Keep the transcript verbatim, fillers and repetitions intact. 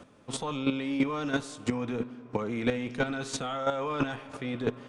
نصلي ونسجد وإليك نسعى ونحفد